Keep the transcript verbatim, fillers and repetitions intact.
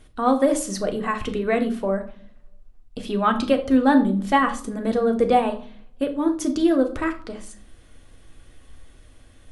All this is what you have to be ready for. If you want to get through London fast in the middle of the day, it wants a deal of practice.